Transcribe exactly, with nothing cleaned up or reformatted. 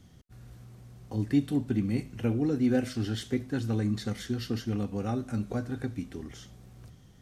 El títol primer regula diversos aspectes de la inserció sociolaboral en quatre capítols.